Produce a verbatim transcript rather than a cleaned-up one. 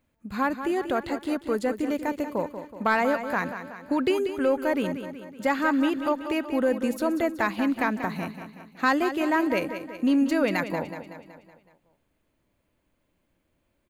ᱵᱷᱟᱨᱛᱤᱭᱚ ᱴᱚᱴᱷᱟᱠᱤᱭᱟᱹ ᱯᱨᱚᱡᱟᱛᱤ ᱞᱮᱠᱟᱛᱮᱠᱚ ᱵᱟᱰᱟᱭᱚᱜ ᱠᱟᱱ ᱦᱩᱰᱤᱧ ᱯᱞᱳᱠᱟᱨᱤᱱ, ᱡᱟᱦᱟᱸ ᱢᱤᱫ ᱚᱠᱛᱮ ᱯᱩᱨᱟᱹ ᱫᱤᱥᱚᱢ ᱨᱮ ᱛᱟᱦᱮᱱ ᱠᱟᱱ ᱛᱟᱦᱮᱸ, ᱦᱟᱞᱮ ᱜᱮᱞᱟᱝ ᱨᱮ ᱱᱤᱢᱡᱟᱹᱣ ᱮᱱᱟᱠᱚ ᱾